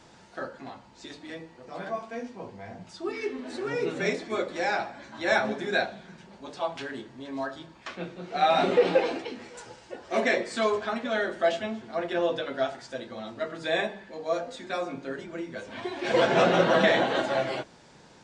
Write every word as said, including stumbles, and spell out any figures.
Kirk, come on. C S B A? Tell me about Facebook, man. Sweet, sweet. Facebook, yeah. Yeah, we'll do that. We'll talk dirty, me and Marky. Uh, okay, so how many people are freshmen? I want to get a little demographic study going on. Represent, what, what, two thousand thirty? What do you guys think? Okay.